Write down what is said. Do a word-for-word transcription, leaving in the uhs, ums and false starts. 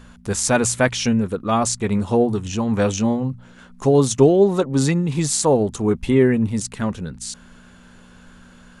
The satisfaction of at last getting hold of Jean Valjean caused all that was in his soul to appear in his countenance.